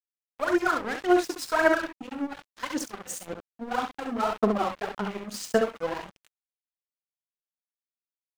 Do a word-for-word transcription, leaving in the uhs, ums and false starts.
Oh, you're a regular subscriber? You know what? I just want to say welcome, welcome, welcome. I am so glad